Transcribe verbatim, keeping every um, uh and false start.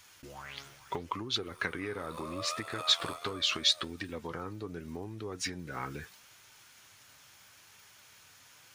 Conclusa la carriera agonistica, sfruttò i suoi studi lavorando nel mondo aziendale.